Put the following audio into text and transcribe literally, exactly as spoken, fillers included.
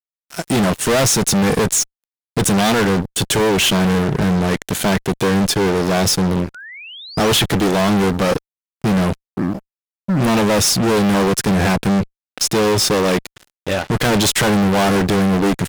you know, for us, it's it's it's an honor to, to tour with Shiner, and like the fact that they're into it is awesome. And I wish it could be longer, but you know, none of us really know what's going to happen still. So like, yeah, we're kind of just treading the water, doing a week of